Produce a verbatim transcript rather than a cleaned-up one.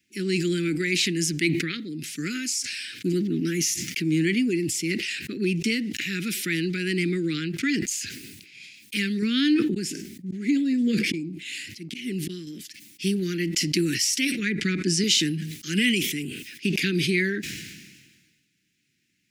illegal immigration is a big problem for us. We lived in a nice community. We didn't see it. But we did have a friend by the name of Ron Prince. And Ron was really looking to get involved. He wanted to do a statewide proposition on anything. He'd come here